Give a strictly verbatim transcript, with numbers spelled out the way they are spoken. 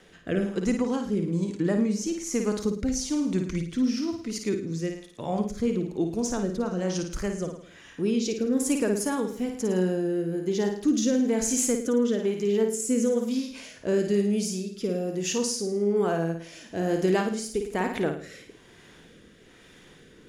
Alors, Déborah Rémy, la musique, c'est votre passion depuis toujours, puisque vous êtes entrée donc, au conservatoire à l'âge de treize ans. Oui, j'ai commencé comme ça, en fait, euh, déjà toute jeune, vers six sept ans, j'avais déjà ces envies euh, de musique, euh, de chansons, euh, euh, de l'art du spectacle.